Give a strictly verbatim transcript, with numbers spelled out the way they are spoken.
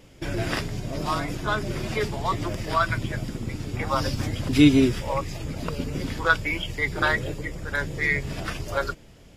बहुत दुख हुआ नक्षत्र सिंह के बारे में। जी जी। और पूरा देश देख रहा है कि किस तरह से